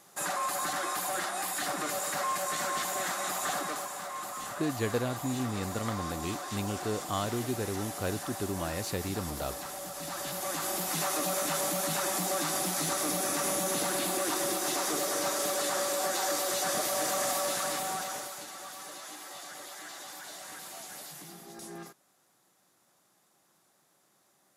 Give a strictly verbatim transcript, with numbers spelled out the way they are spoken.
നിങ്ങൾക്ക് ജഠരാഗ്നിയിൽ നിയന്ത്രണമുണ്ടെങ്കിൽ നിങ്ങൾക്ക് ആരോഗ്യകരവും കരുത്തുറ്റതുമായ ശരീരമുണ്ടാകും.